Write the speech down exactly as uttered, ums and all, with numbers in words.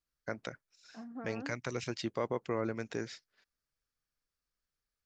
encanta. Me Ajá. encanta la salchipapa, probablemente es